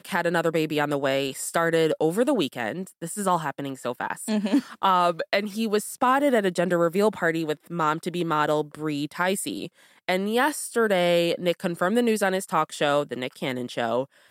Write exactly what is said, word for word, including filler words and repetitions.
had another baby on the way, started over the weekend. This is all happening so fast. Mm-hmm. Um, and he was spotted at a gender reveal party with mom-to-be model Brie Ticey. And yesterday, Nick confirmed the news on his talk show, The Nick Cannon Show,